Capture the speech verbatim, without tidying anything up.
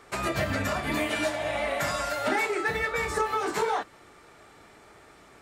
Ladies, let me make some noise, come on!